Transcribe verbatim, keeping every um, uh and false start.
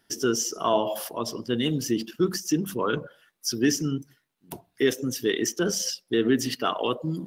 ist es auch aus Unternehmenssicht höchst sinnvoll zu wissen, erstens, wer ist das, wer will sich da outen